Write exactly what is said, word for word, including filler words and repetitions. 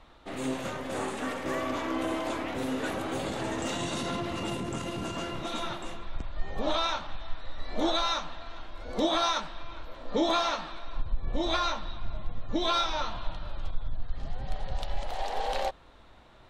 Hurra! Hurra! Hurra! Hurra! Hurra! Hurra!